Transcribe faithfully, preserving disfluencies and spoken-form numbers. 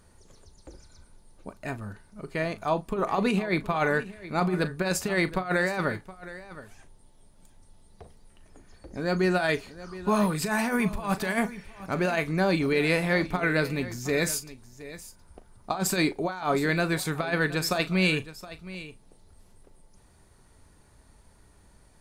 Whatever. Okay, I'll put. I'll be Harry Potter, and I'll be the best Harry Potter ever. And they'll be like, "Whoa, is that Harry Potter?" I'll be like, "No, you idiot. Harry Potter doesn't exist." Also, wow, you're another survivor just like me.